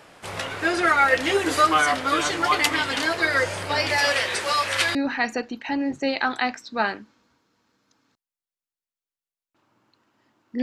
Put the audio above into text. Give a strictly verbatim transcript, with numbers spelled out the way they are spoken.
Those are our noon boats in motion. We're going to have another flight out at twelve thirty. two has a dependency on X one.